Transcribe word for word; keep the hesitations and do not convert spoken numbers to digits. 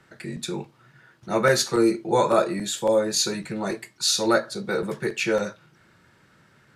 a key tool. Now basically what that used for is so you can like select a bit of a picture